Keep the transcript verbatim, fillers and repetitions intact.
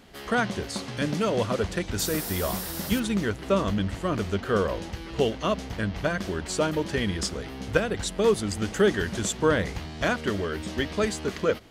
Practice and know how to take the safety off using your thumb in front of the curl. Pull up and backwards simultaneously. That exposes the trigger to spray. Afterwards, replace the clip